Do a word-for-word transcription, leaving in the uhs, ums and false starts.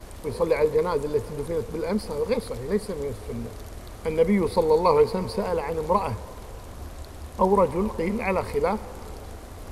ويصلي على الجنازة التي دفنت بالأمس، هذا غير صحيح، ليس من السنة. النبي صلى الله عليه وسلم سأل عن امرأة أو رجل، قيل على خلاف